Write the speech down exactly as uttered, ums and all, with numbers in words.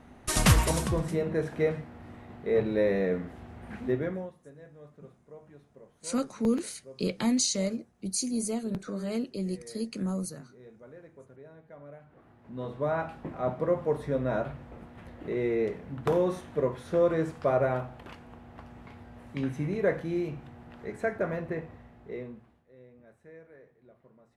Somos conscientes que el, eh, debemos tener nuestros propios profesores. Focke-Wulf et Henschel utilisèrent une tourelle électrique Mauser. El ballet ecuatoriano de cámara nos va a proporcionar eh, dos profesores para incidir aquí exactamente en, en hacer la formación.